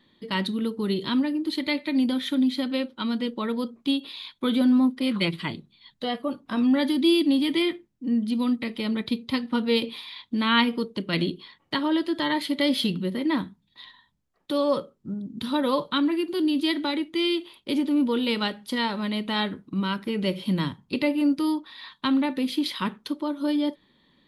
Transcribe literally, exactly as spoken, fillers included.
কাজগুলো করি আমরা কিন্তু সেটা একটা নিদর্শন হিসাবে আমাদের পরবর্তী প্রজন্মকে দেখাই। তো এখন আমরা যদি নিজেদের জীবনটাকে আমরা ঠিকঠাকভাবে না এ করতে পারি, তাহলে তো তারা সেটাই শিখবে, তাই না? তো উম, ধরো আমরা কিন্তু নিজের বাড়িতে, এই যে তুমি বললে বাচ্চা মানে তার মাকে দেখে না, এটা কিন্তু আমরা বেশি স্বার্থপর হয়ে যাচ্ছি।